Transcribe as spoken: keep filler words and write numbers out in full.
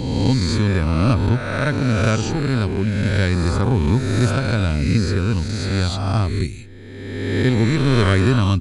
once de agosto, para comentar sobre la política en desarrollo, destaca la agencia de noticias A P. El gobierno de Biden ha